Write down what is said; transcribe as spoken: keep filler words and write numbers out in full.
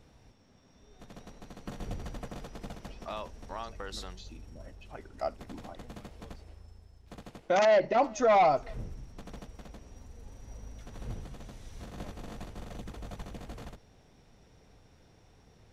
Oh, wrong person. Hey, dump truck!